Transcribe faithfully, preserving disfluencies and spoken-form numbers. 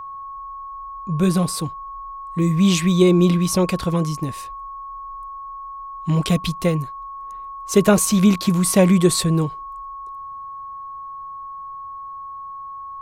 Besançon, le huit juillet mille huit cent quatre-vingt-dix-neuf. Mon capitaine, c'est un civil qui vous salue de ce nom.